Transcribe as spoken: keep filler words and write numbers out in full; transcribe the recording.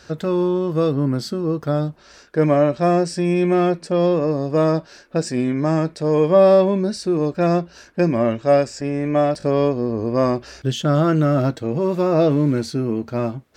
Tova umesuka, Gemar chasima tova, chasima tova umesuka, Gemar chasima tova, Lishana tova umesuka.